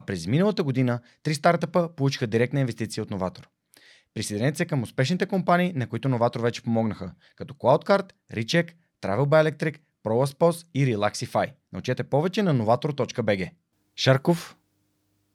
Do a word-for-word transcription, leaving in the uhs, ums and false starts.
През миналата година три стартъпа получиха директна инвестиция от Novator. Присъединете се към успешните компании, на които Novator вече помогнаха, като CloudCard, Recheck, Travel by Electric, ProLaspos и Relaxify. Научете повече на novator точка би джи. Шарков